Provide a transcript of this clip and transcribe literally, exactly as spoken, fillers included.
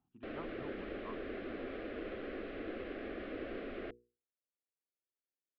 He did not know what he ought to do.